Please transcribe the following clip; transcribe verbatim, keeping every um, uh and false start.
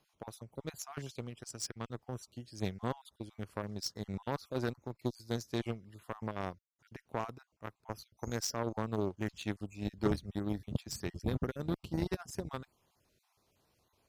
possam começar justamente essa semana com os kits em mãos, com os uniformes em mãos, fazendo com que os estudantes estejam de forma adequada para que possam começar o ano letivo de dois mil e vinte e seis. Lembrando que a semana